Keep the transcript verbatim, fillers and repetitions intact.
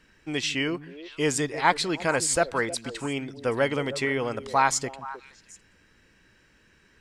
in the shoe is it actually kind of separates between the regular material and the plastic